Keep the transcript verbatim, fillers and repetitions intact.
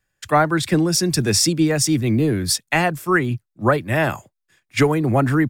Subscribers can listen to the C B S Evening News ad-free right now. Join Wondery